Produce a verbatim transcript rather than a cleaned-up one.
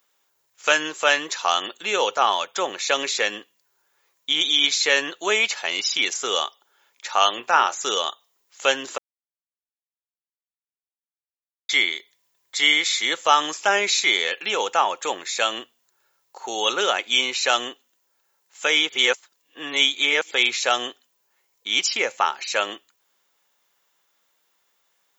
纷纷成六道众生身，一一身微尘细色，成大色，纷纷至知十方三世六道众生，苦乐因生，非别内耶非生，一切法生。